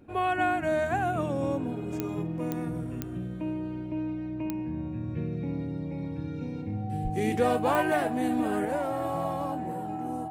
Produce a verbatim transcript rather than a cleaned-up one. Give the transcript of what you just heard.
ìdọ̀bálẹ̀ mi mọ̀ rẹ́ o.